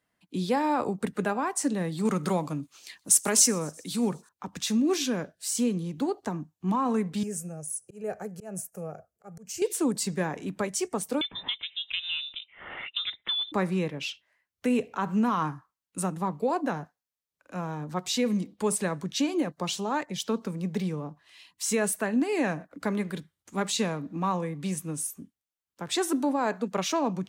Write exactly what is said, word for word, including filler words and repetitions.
И я у преподавателя, Юры Дроган, спросила: Юр, а почему же все не идут там малый бизнес или агентство обучиться у тебя и пойти построить? Поверишь, ты одна за два года э, вообще вне, после обучения пошла и что-то внедрила. Все остальные ко мне говорят: вообще малый бизнес вообще забывают, ну, прошел обучение.